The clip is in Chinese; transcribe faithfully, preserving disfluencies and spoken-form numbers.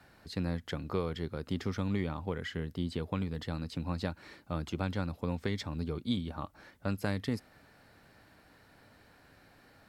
现在整个这个低出生率啊，或者是低结婚率的这样的情况下，呃，举办这样的活动非常的有意义哈。然后在这